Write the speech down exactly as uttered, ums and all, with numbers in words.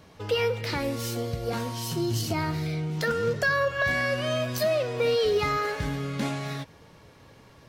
边看夕阳西下，等到满